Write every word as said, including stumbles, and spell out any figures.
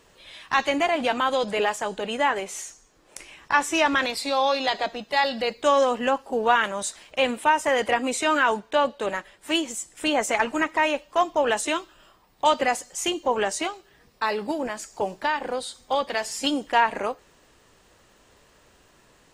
atender el llamado de las autoridades. Así amaneció hoy la capital de todos los cubanos en fase de transmisión autóctona. Fíjese, algunas calles con población, otras sin población, algunas con carros, otras sin carro.